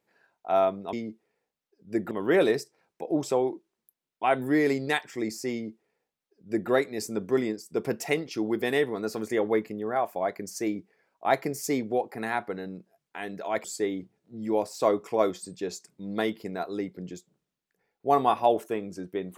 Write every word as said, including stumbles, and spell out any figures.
Um, I'm the I'm a realist, but also I really naturally see the greatness and the brilliance, the potential within everyone. That's obviously Awaken Your Alpha. I can see, I can see what can happen, and and I can see you are so close to just making that leap. And just one of my whole things has been